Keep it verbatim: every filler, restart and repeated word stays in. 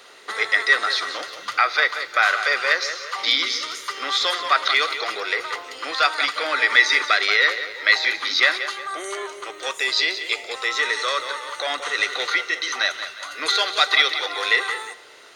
et internationaux, avec par P V S disent « Nous sommes patriotes congolais, nous appliquons les mesures barrières, mesures d'hygiène pour nous protéger et protéger les autres contre les covid dix-neuf. Nous sommes patriotes congolais,